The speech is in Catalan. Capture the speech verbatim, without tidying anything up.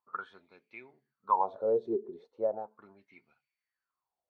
representatiu de l'església cristiana primitiva.